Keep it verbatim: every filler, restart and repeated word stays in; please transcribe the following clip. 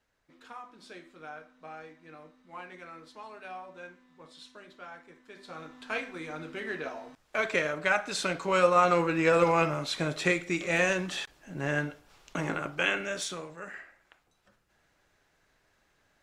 compensate for that by, you know, winding it on a smaller dowel. Then once the spring's back, it fits on it tightly on the bigger dowel. Okay, I've got this uncoiled on over the other one. I'm just going to take the end and then I'm going to bend this over.